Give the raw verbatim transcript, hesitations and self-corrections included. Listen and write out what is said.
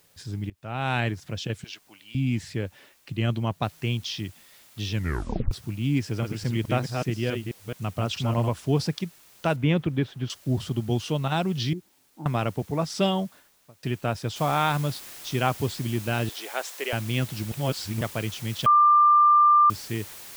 militares, para chefes de polícia, criando uma patente de gênero das polícias. A polícia militar seria, na prática, uma nova força que está dentro desse discurso do Bolsonaro de armar a população, facilitar acesso a armas, tirar a possibilidade de rastreamento de mortes, que aparentemente você